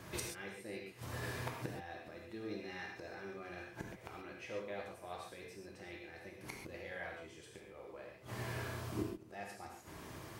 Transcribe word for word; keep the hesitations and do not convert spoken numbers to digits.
And I think that by doing that, that I'm going to I'm going to choke out the phosphates in the tank, and I think the hair algae is just going to go away. That's my